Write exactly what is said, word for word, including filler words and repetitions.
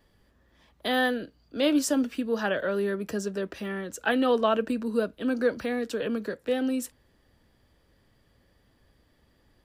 And maybe some people had it earlier because of their parents. I know a lot of people who have immigrant parents or immigrant families.